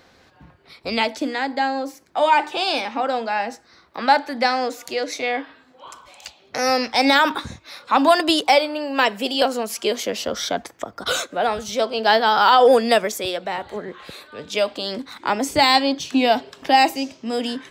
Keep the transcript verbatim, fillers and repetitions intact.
And I cannot download. Oh, I can. Hold on, guys. I'm about to download Skillshare. Um, and I'm I'm going to be editing my videos on Skillshare, so shut the fuck up. But I'm joking, guys. I, I will never say a bad word. I'm joking. I'm a savage. Yeah, classic, moody.